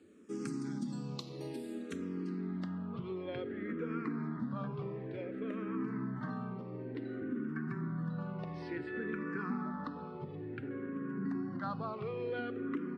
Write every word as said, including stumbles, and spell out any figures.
La vida maldada, si es verità, cavallo